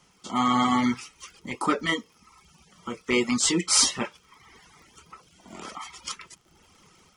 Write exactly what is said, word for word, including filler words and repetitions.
um, equipment, like bathing suits. uh,